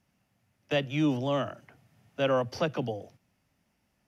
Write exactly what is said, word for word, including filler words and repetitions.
that you've learned that are applicable